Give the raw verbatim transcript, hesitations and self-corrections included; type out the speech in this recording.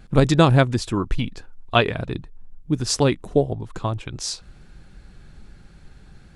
If I did not have this to repeat, I added, with a slight qualm of conscience.